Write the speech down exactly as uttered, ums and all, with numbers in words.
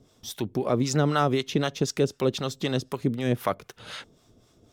vstupu a významná většina české společnosti nezpochybňuje fakt,